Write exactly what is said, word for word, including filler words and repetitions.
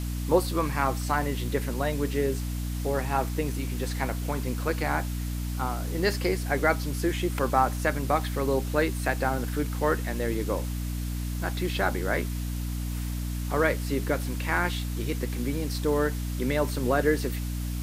Most of them have signage in different languages or have things that you can just kind of point and click at. Uh, in this case, I grabbed some sushi for about seven bucks for a little plate, sat down in the food court, and there you go. Not too shabby, right? Alright, so you've got some cash, you hit the convenience store, you mailed some letters if